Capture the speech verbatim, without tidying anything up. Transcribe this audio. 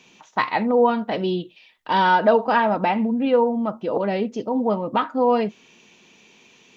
sản luôn, tại vì à, đâu có ai mà bán bún riêu mà kiểu đấy, chỉ có người ngoài Bắc thôi.